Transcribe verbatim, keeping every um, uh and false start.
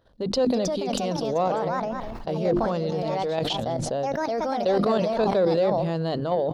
They took in a few cans of water. I hear pointed in their direction and said, "They're going to cook over there behind that knoll."